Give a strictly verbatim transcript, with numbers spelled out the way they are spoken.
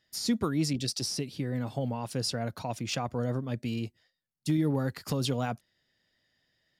super easy just to sit here in a home office or at a coffee shop or whatever it might be, do your work, close your laptop,